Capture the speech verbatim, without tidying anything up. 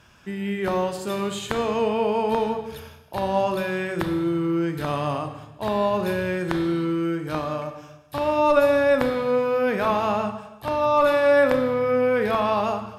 We also show, Alleluia, Alleluia, Alleluia.